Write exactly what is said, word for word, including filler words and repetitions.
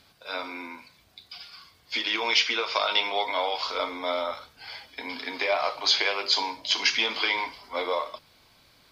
ähm, viele junge Spieler vor allen Dingen morgen auch ähm, in, in der Atmosphäre zum, zum Spielen bringen, weil wir